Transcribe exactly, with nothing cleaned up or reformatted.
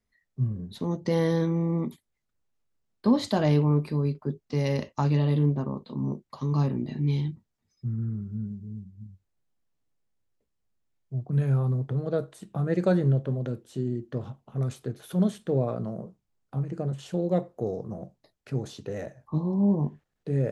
うん。その点、どうしたら英語の教育って上げられるんだろうとも考えるんだよね。うん。うん。うん。僕ね、あの友達、アメリカ人の友達とは話してて、その人はあのアメリカの小学校の教師で、おー、